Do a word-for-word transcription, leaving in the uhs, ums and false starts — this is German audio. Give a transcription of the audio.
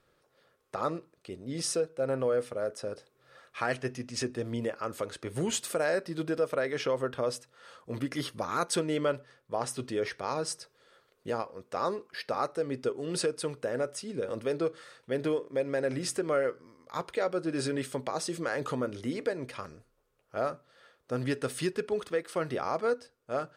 Dann genieße deine neue Freizeit. Halte dir diese Termine anfangs bewusst frei, die du dir da freigeschaufelt hast, um wirklich wahrzunehmen, was du dir ersparst. Ja, und dann starte mit der Umsetzung deiner Ziele. Und wenn du, wenn du, wenn meine Liste mal abgearbeitet ist und ich vom passiven Einkommen leben kann, ja, dann wird der vierte Punkt wegfallen, die Arbeit, ja,